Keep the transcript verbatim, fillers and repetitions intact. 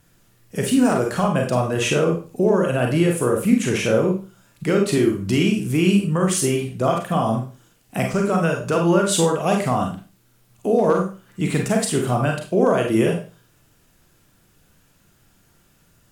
If you have a comment on this show or an idea for a future show, go to d v mercy dot com and click on the double-edged sword icon. Or you can text your comment or idea